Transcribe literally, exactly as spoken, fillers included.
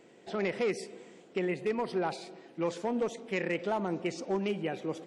O N Ges que les demos las, los fondos que reclaman, que son ellas los